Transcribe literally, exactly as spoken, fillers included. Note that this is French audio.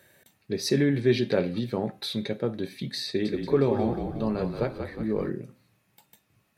Les cellules végétales vivantes sont capables de fixer le colorant dans la vacuole.